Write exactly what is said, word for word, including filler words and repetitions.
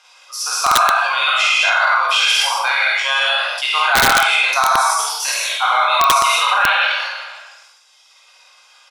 se stane, to nejlepší jak ve všech sportech, že ti to hráči zápas podcení a velmi vlastně prohrají.